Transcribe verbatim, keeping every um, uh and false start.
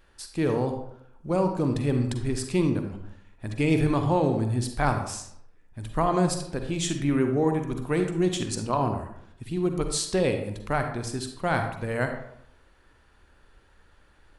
Skill welcomed him to his kingdom, and gave him a home in his palace, and promised that he should be rewarded with great riches and honor if he would but stay and practice his craft there.